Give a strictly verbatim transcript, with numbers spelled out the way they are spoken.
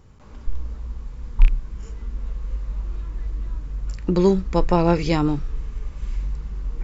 blue попала в яму